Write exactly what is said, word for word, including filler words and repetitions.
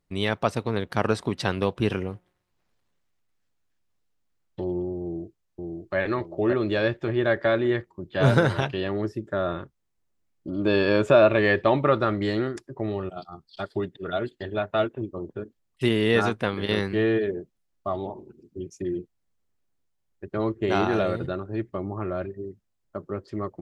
Nia pasa con el carro escuchando Pirlo. Uh, uh, bueno, cool, un día de estos ir a Cali y escuchar aquella música de, o sea, de reggaetón, pero también como la, la cultural, que es la salsa, entonces, Sí, eso nada, yo creo también. que vamos, y sí, me tengo que ir, y la Dale. verdad, no sé si podemos hablar en la próxima